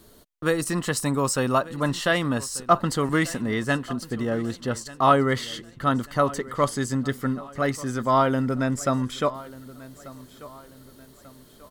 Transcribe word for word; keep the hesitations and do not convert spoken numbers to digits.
But it's interesting also, like, when Sheamus, up until recently, his entrance video was just Irish kind of Celtic crosses in different places of Ireland and then some shot